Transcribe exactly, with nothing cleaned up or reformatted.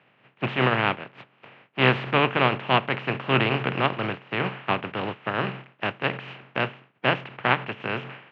consumer habits. He has spoken on topics including, but not limited to, how to build a firm, ethics, best, best practices,